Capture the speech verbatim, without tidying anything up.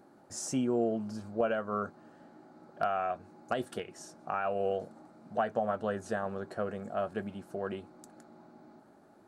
sealed whatever uh, knife case. I will wipe all my blades down with a coating of W D forty.